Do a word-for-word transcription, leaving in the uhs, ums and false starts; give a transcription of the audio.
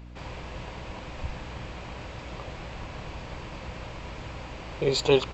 He starts